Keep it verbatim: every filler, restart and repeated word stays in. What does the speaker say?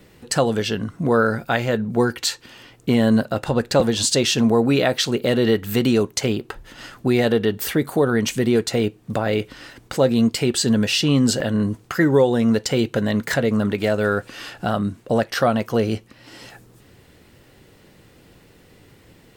television, where I had worked in a public television station where we actually edited videotape. We edited three-quarter inch videotape by plugging tapes into machines and pre-rolling the tape and then cutting them together um, electronically.